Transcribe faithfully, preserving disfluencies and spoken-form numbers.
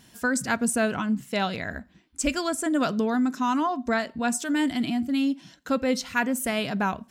first episode on failure. Take a listen to what Lauren McConnell, Brett Westerman, and Anthony Kopich had to say about